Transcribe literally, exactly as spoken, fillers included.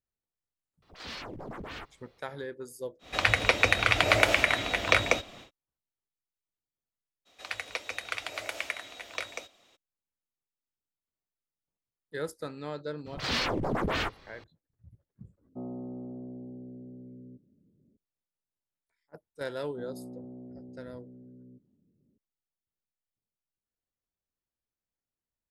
مش مرتاح ليه بالظبط؟ يا اسطى النوع ده المؤخر حاجة، حتى لو يا اسطى، حتى لو